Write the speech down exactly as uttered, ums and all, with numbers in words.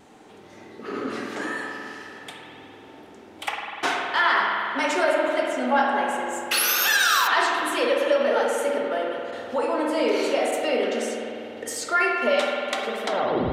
Ah, make sure it's all clicked in the right places. As you can see, it looks a little bit like sick at the moment. What you want to do is get a spoon and just scrape it.